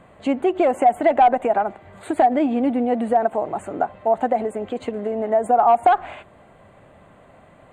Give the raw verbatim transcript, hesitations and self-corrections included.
ciddi geosiyasi rəqabət yaranıb. Xüsusən də yeni dünya düzəni formasında. Orta dəhlizin keçirildiğini nəzərə alsaq,